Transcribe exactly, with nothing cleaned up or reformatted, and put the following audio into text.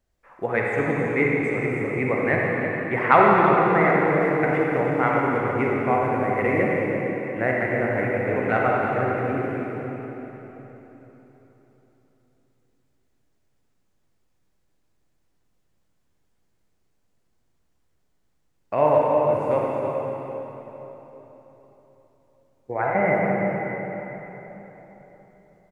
وهيصرفوا في البيت مصاريف رهيبه هناك. يحاولوا ان هم يعملوا، انا شفت هم عملوا جماهير القاعه الجماهيريه، لا يبقى كده هيروح لابعد من كده بكتير. اه بالظبط. وعاد